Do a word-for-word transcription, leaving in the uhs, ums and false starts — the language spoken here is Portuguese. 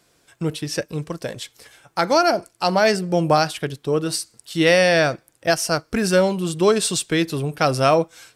Notícia importante. Agora, a mais bombástica de todas, que é essa prisão dos dois suspeitos, um casal